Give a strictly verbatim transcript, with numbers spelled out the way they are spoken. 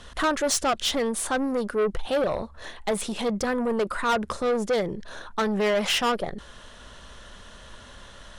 Counterstop Chin suddenly grew pale, as he had done when the crowd closed in on Vereshchagin.